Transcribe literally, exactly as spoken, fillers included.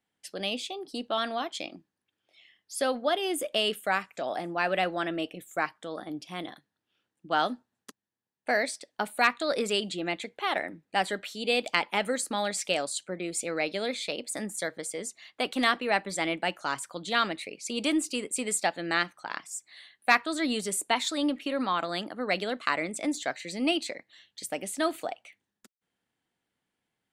Explanation? Keep on watching. So what is a fractal, and why would I want to make a fractal antenna? Well, first, a fractal is a geometric pattern that's repeated at ever smaller scales to produce irregular shapes and surfaces that cannot be represented by classical geometry. So you didn't see this stuff in math class. Fractals are used especially in computer modeling of irregular patterns and structures in nature, just like a snowflake.